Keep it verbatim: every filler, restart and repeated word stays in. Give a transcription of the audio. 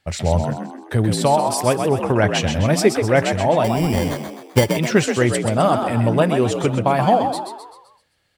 Much longer. Okay, we saw a slight little correction. And when I say correction, all I mean is that interest rates went up and millennials couldn't buy homes.